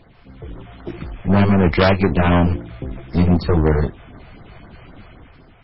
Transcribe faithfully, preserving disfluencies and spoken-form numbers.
And I'm going to drag it down into where